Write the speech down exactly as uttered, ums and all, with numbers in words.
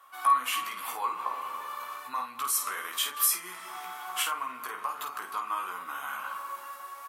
Am ieșit din hol, m-am dus spre recepție și am întrebat-o pe doamna Lemaire.